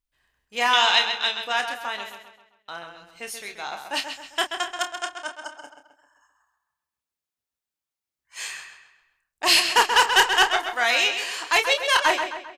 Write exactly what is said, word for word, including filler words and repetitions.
Yeah, I'm, I'm glad to find a um, history buff. Right? I think that I